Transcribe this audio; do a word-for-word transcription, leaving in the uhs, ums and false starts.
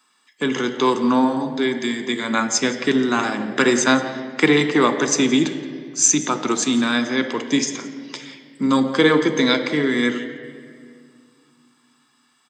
El retorno de, de- de ganancia que la empresa cree que va a percibir si patrocina a ese deportista. No creo que tenga que ver.